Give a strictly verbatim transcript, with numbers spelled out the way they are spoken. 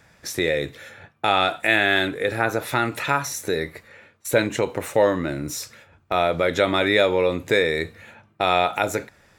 sixty-eight. Uh, and it has a fantastic central performance uh, by Gianmaria Volonté uh, as a